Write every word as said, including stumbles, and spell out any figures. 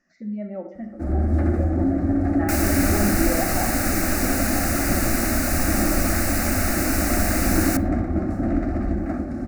身边没有趁手的工具，我们是很难去做也好。